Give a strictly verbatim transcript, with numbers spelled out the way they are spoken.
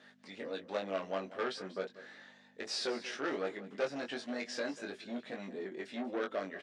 you can't really blame it on one person, but it's so true. Like, doesn't it just make sense that if you can, if you work on your